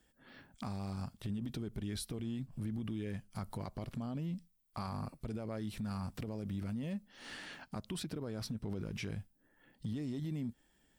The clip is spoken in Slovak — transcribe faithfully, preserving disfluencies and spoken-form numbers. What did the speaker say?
a tie nebytové priestory vybuduje ako apartmány a predáva ich na trvalé bývanie. A tu si treba jasne povedať, že je jediným